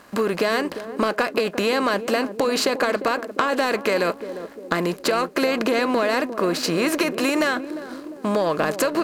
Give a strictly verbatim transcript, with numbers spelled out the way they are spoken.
भुरग्यान म्हाका एटीएमांतल्यान पयशे काडपाक आदार केलो आनी चॉकलेट घे म्हळ्यार कशीच घेतली ना. मोगाचो